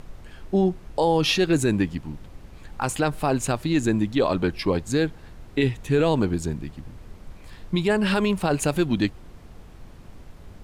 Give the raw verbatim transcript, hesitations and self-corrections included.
او عاشق زندگی بود. اصلا فلسفه زندگی آلبرت شوایتزر احترام به زندگی بود. میگن همین فلسفه بوده